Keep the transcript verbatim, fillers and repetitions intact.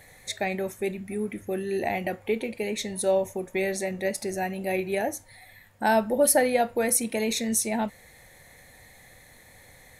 kind of very beautiful and updated collections of footwears and dress designing ideas. uh, बहुत सारी आपको ऐसी collections यहाँ